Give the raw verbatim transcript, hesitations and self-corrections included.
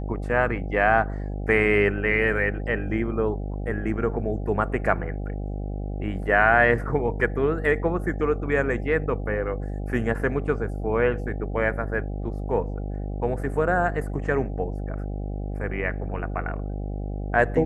escuchar y ya te leer el, el libro, el libro como automáticamente. Y ya es como que tú, es como si tú lo estuvieras leyendo, pero sin hacer muchos esfuerzos y tú puedes hacer tus cosas. Como si fuera escuchar un podcast, sería como la palabra. ¿A ti